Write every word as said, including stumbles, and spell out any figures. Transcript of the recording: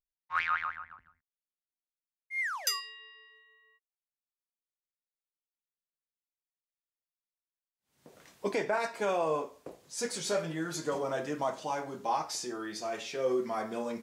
Okay, back uh, six or seven years ago when I did my plywood box series, I showed my milling